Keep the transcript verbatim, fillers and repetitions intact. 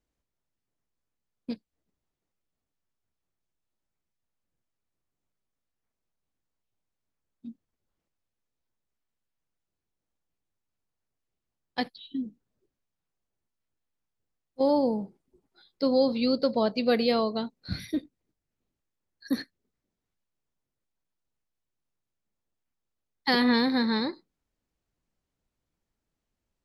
हम्म। अच्छा। ओ, तो वो व्यू तो बहुत ही बढ़िया होगा। हाँ हाँ हाँ हाँ।